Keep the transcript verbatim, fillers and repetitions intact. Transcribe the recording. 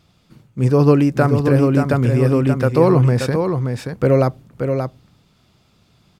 mis dos dolitas, mis, mis tres dolitas, mis diez dolitas, todos los meses, todos los meses, pero la, pero la